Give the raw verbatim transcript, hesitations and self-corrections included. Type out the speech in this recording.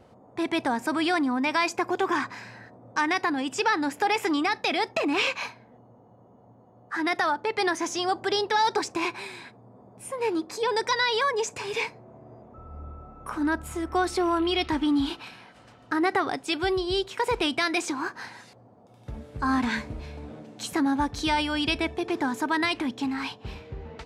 ペペと遊ぶようにお願いしたことがあなたの一番のストレスになってるってね。あなたはペペの写真をプリントアウトして常に気を抜かないようにしている。この通行証を見るたびにあなたは自分に言い聞かせていたんでしょ。アーラン、貴様は気合を入れてペペと遊ばないといけない。